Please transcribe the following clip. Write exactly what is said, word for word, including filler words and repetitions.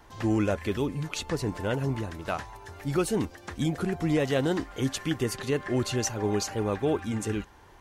놀랍게도 육십 퍼센트나 낭비합니다. 이것은 잉크를 분리하지 않은 에이치피 데스크젯 오칠사공을 사용하고 인쇄를